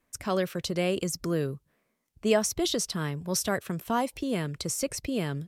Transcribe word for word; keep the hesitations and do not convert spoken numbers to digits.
color for today is blue. The auspicious time will start from five p m to six p m